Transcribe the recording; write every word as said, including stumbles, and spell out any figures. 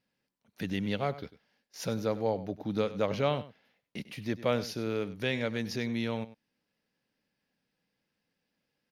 fait des miracles sans avoir beaucoup d'argent et tu dépenses vingt à vingt-cinq millions